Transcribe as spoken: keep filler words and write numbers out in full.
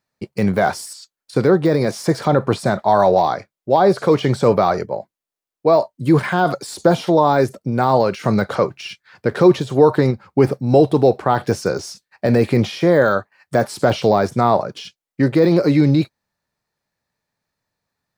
invests. So they're getting a six hundred percent R O I. Why is coaching so valuable? Well, you have specialized knowledge from the coach. The coach is working with multiple practices, and they can share that specialized knowledge. You're getting a unique